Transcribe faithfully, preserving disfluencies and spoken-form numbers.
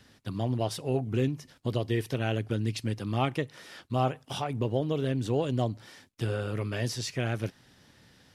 De man was ook blind, maar dat heeft er eigenlijk wel niks mee te maken. Maar oh, ik bewonderde hem zo. En dan de Romeinse schrijver